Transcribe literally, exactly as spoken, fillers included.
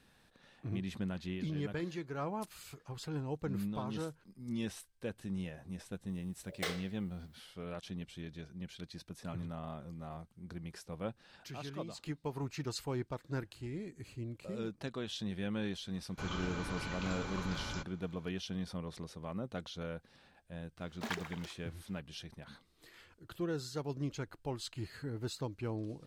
Mieliśmy nadzieję, że... I nie jednak... będzie grała w Australian Open w no, parze? Niestety nie. Niestety nie. Nic takiego nie wiem. Raczej nie przyjedzie, nie przyleci specjalnie na, na gry mixtowe. Czy Zieliński powróci do swojej partnerki Chinki? Tego jeszcze nie wiemy. Jeszcze nie są te gry rozlosowane. Również gry deblowe jeszcze nie są rozlosowane. Także, także to dowiemy się w najbliższych dniach. Które z zawodniczek polskich wystąpią